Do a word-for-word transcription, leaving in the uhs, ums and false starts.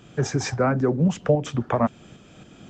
necessidade de alguns pontos do Paraná